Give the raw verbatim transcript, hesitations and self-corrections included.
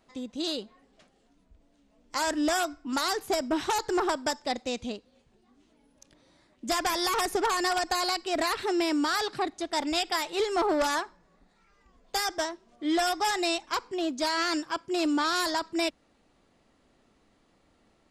थी और लोग माल से बहुत मोहब्बत करते थे। जब अल्लाह सुब्हानहू व तआला की राह में माल खर्च करने का इल्म हुआ, तब लोगों ने अपनी जान, अपने माल, अपने